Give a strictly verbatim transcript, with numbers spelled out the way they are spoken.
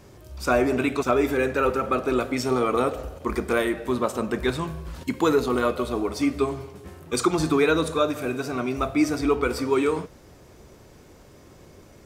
Sabe bien rico, sabe diferente a la otra parte de la pizza, la verdad, porque trae pues bastante queso y pues eso le da otro saborcito. Es como si tuviera dos cosas diferentes en la misma pizza, así lo percibo yo.